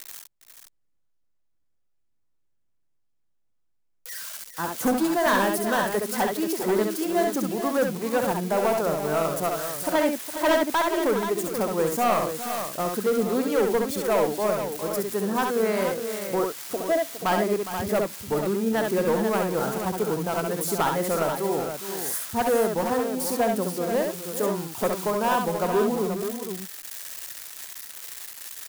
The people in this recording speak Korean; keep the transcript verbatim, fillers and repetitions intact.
아, 조깅은 안 하지만 그러니까 잘 뛰지, 왜냐면 뛰면 좀 무릎에 무리가 간다고 하더라고요. 그래서 차라리, 차라리 빨리 돌리는 게 좋다고 해서 어, 그 대신 눈이 오건 비가 오건 어쨌든 하루에 뭐 꼭 만약에 비가 뭐 눈이나 비가 너무 많이 와서 밖에 못 나가면 집 안에서라도 하루에 뭐 한 시간 정도는 좀 걷거나 뭔가 몸을